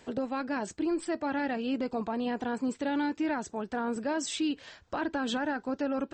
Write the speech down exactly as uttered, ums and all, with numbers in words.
Moldova Gaz, prin separarea ei de compania transnistreană Tiraspol Transgaz și partajarea cotelor